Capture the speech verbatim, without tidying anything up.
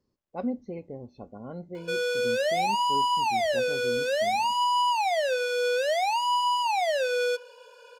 Damit zählt der Chagansee zu den zehn größten Süßwasserseen Chinas.